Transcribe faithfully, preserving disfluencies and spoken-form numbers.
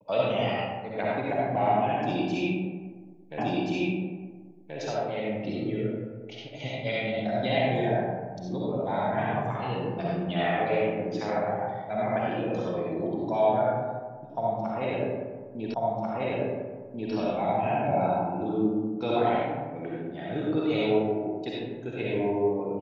Ở nhà em gặp cái cảnh ba má chỉ chiết, nó chỉ chiết, cái xong em kiểu như em em cảm giác như là nhiều lúc là ba má không phải là người nhà của em, tại vì sao là ba má phải hiểu là thời của tụi con á, không phải là như không phải là như thời ba má là lương cơ bản và được nhà nước cứ theo chính cứ theo